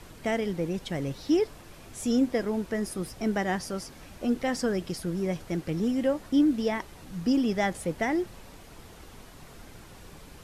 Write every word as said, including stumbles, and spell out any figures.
el derecho a elegir si interrumpen sus embarazos en caso de que su vida esté en peligro, inviabilidad fetal